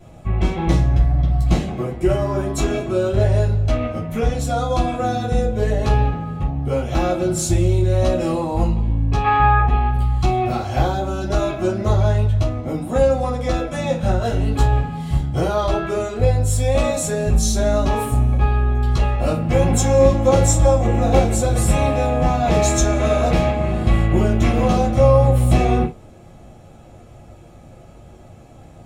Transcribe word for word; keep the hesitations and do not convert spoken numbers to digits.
We're going to Berlin, a place I've already been, but haven't seen it on. I have an open mind and really want to get behind how Berlin sees itself. I've been to Potsdamer Platz, I've seen the Reichstag. Where do I go from